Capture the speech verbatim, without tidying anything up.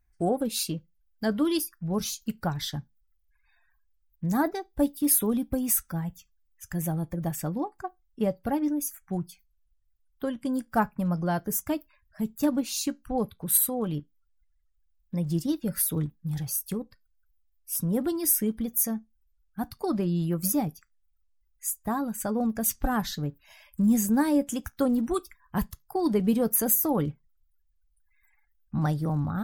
овощи, надулись борщ и каша. «Надо пойти соли поискать», — сказала тогда Соломка и отправилась в путь. Только никак не могла отыскать хотя бы щепотку соли. На деревьях соль не растет, с неба не сыплется. Откуда ее взять? Стала Соломка спрашивать, не знает ли кто-нибудь, откуда берется соль. «Мое